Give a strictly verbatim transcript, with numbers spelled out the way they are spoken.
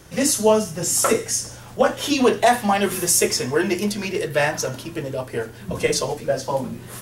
This was the six. What key would F minor be the six in? We're in the intermediate advanced. I'm keeping it up here. Okay, so I hope you guys follow me.